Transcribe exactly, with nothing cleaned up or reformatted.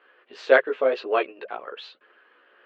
His sacrifice lightened ours.